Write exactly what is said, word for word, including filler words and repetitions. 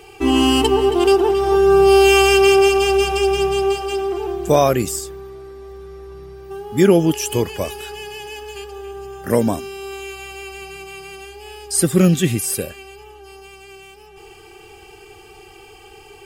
Varis. Bir ovuç torpaq. Roman. Sıfırıncı hissə.